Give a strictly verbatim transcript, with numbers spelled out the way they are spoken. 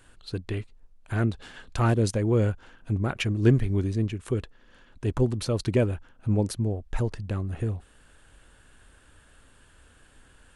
said Dick, and, tired as they were, and Matcham limping with his injured foot, they pulled themselves together and once more pelted down the hill.